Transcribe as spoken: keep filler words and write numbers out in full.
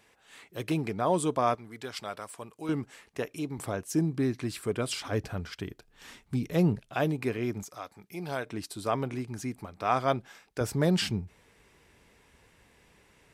Er ging genauso baden wie der Schneider von Ulm, der ebenfalls sinnbildlich für das Scheitern steht. Wie eng einige Redensarten inhaltlich zusammenliegen, sieht man daran, dass Menschen,